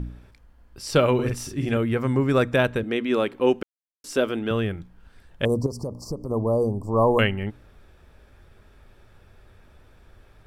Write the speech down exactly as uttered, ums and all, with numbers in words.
So it's, you know, you have a movie like that that maybe like opened seven million. And it just kept chipping away and growing.